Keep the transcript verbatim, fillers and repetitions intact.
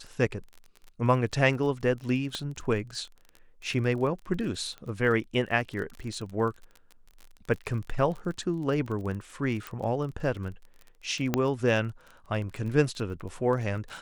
forest thicket, among a tangle of dead leaves and twigs, she may well produce a very inaccurate piece of work, but compel her to labor when free from all impediment, she will then, I am convinced of it beforehand,